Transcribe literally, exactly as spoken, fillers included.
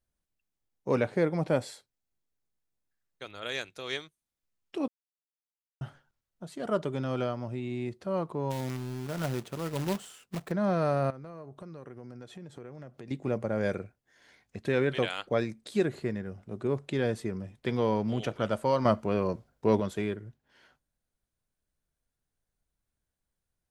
Hola, Ger, ¿cómo estás? ¿Qué onda, Brian? ¿Todo bien? Todo- Hacía rato que no hablábamos y estaba con ganas de charlar con vos. Más que nada, andaba buscando recomendaciones sobre alguna película para ver. Estoy abierto a Mira, cualquier género, lo que vos quieras decirme. Tengo uh, muchas me, plataformas, puedo, puedo conseguir.